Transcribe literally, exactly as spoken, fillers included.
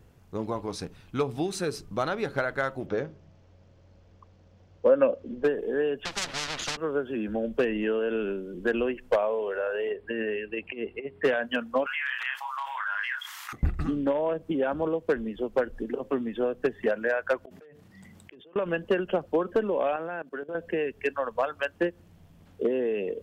don Juan José. ¿Los buses van a viajar acá a Cupé? Bueno, de, de hecho nosotros recibimos un pedido del, del obispado, ¿verdad? De, de, de que este año no liberemos los horarios y no expidamos los permisos los permisos especiales acá a Cupé, que solamente el transporte lo hagan las empresas que, que normalmente eh,